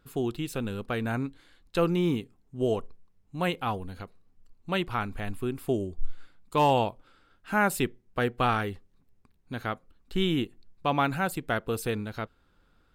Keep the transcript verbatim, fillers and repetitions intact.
ฟูที่เสนอไปนั้นเจ้าหนี้โหวตไม่เอานะครับไม่ผ่านแผนฟื้นฟูก็ห้าสิบปลายๆนะครับที่ประมาณ ห้าสิบแปดเปอร์เซ็นต์ นะครับ